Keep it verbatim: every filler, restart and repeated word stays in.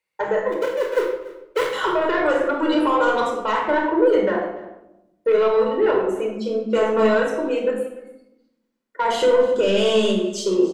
Outra coisa que não podia faltar no nosso parque era a comida. Pelo amor de Deus, assim, tinha que ter as maiores comidas. Cachorro quente,